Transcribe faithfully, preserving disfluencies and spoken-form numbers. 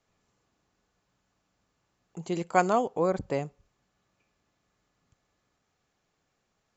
телеканал орт